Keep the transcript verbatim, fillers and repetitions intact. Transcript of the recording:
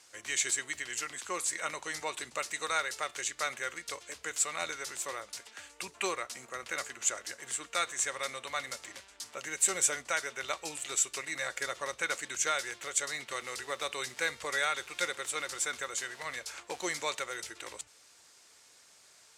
I dieci eseguiti nei giorni scorsi hanno coinvolto in particolare partecipanti al rito e personale del ristorante, tuttora in quarantena fiduciaria. I risultati si avranno domani mattina. La direzione sanitaria della O S L sottolinea che la quarantena fiduciaria e il tracciamento hanno riguardato in tempo reale tutte le persone presenti alla cerimonia o coinvolte a vario titolo.